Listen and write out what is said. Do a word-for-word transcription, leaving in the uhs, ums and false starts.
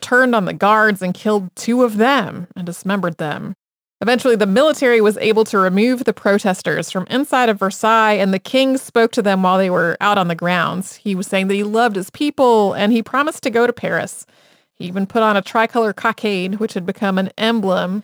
turned on the guards and killed two of them and dismembered them. Eventually, the military was able to remove the protesters from inside of Versailles, and the king spoke to them while they were out on the grounds. He was saying that he loved his people, and he promised to go to Paris. He even put on a tricolor cockade, which had become an emblem